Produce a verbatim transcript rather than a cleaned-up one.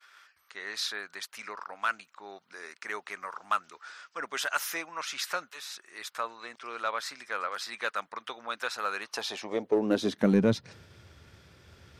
que es de estilo románico, de, creo que normando. Bueno, pues hace unos instantes he estado dentro de la basílica. La basílica, tan pronto como entras a la derecha, se suben por unas escaleras